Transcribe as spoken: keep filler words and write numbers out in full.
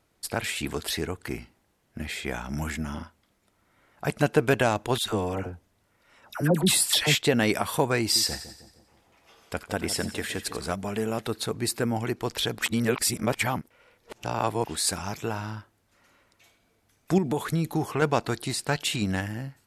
starší o tři roky než já možná. Ať na tebe dá pozor, nebuď střeštěnej a chovej se. Tak tady jsem tě všecko zabalila, to, co byste mohli potřebovat. Šníněl k símačám. Távo kusádla. Půl bochníku chleba, to ti stačí, ne?